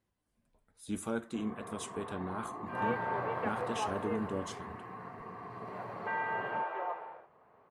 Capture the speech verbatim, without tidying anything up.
Sie folgte ihm etwas später nach und blieb nach der Scheidung in Deutschland.